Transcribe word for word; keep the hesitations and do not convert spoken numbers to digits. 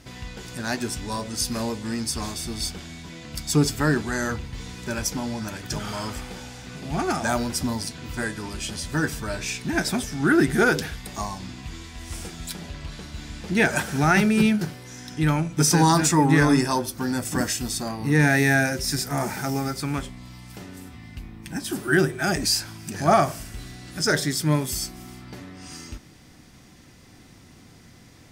and I just love the smell of green sauces. So it's very rare that I smell one that I don't love. Wow. That one smells very delicious, very fresh. Yeah, it smells really good. Um, yeah, limey. You know, the cilantro the, the, really yeah. helps bring that freshness out. Yeah, yeah, it's just, oh, I love that so much. That's really nice. Yeah. Wow. This actually smells